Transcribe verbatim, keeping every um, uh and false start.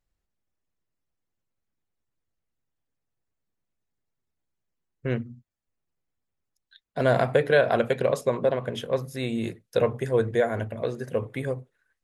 مم. انا على فكره على فكره اصلا بقى انا ما كانش قصدي تربيها وتبيعها، انا كان قصدي تربيها